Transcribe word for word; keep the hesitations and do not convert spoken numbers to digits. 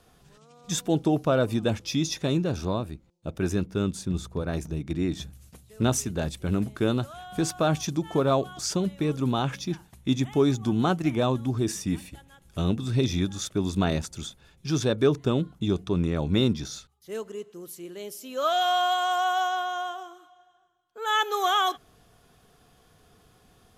Despontou para a vida artística ainda jovem, apresentando-se nos corais da igreja. Na cidade pernambucana, fez parte do coral São Pedro Mártir e depois do Madrigal do Recife, ambos regidos pelos maestros José Beltão e Otoniel Mendes. Seu grito silenciou lá no alto.